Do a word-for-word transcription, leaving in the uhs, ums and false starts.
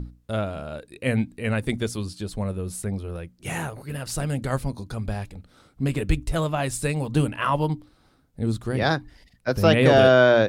Uh, and and I think this was just one of those things where, like, yeah, we're gonna have Simon and Garfunkel come back and make it a big televised thing. We'll do an album. It was great. Yeah, that's they like uh,